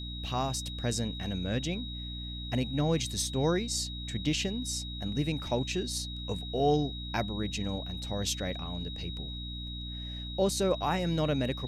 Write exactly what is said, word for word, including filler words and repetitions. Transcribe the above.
past, present, and emerging, and acknowledge the stories, traditions, and living cultures of all Aboriginal and Torres Strait Islander people. Also, I am not a medical